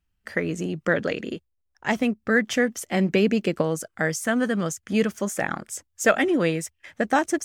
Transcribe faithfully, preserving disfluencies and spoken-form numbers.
crazy bird lady. I think bird chirps and baby giggles are some of the most beautiful sounds. So anyways, the thoughts of